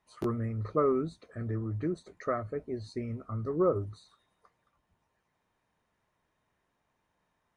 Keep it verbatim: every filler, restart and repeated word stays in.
Remain closed and a reduced traffic is seen on the roads.